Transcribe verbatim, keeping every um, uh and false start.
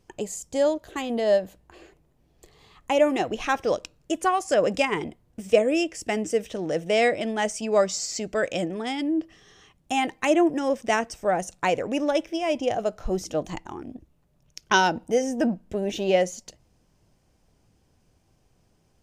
I still kind of, I don't know. We have to look. It's also, again, very expensive to live there unless you are super inland. And I don't know if that's for us either. We like the idea of a coastal town. Um, this is the bougiest